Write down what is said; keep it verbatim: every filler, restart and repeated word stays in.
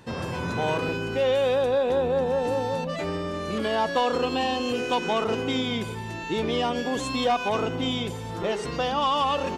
¿Por qué me atormento por ti y mi angustia por ti es peor